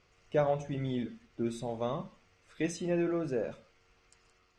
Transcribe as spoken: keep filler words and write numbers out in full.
quarante-huit mille deux cent vingt Fraissinet-de-Lozère